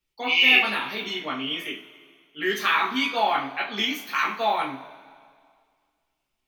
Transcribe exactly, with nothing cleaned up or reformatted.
ก็แก้ปัญหาให้ดีกว่านี้สิหรือถามพี่ก่อน at least ถามก่อน